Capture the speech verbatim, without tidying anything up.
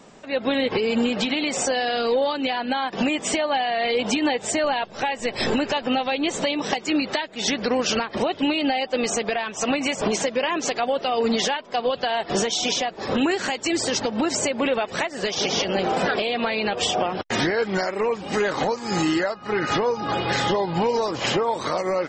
Были, не делились он и она. Мы целая, единая, целая Абхазия. Мы как на войне стоим, хотим и так и жить дружно. Вот мы на этом и собираемся. Мы здесь не собираемся кого-то унижать, кого-то защищать. Мы хотим, чтобы мы все были в Абхазии защищены. Эй, мои напшва. Народ приходит, я пришел, чтобы было все хорошо.